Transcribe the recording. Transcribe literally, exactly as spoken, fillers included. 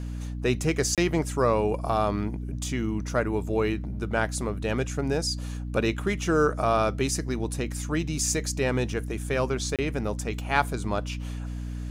They take a saving throw um, to try to avoid the maximum damage from this, but a creature uh, basically will take three d six damage if they fail their save, and they'll take half as much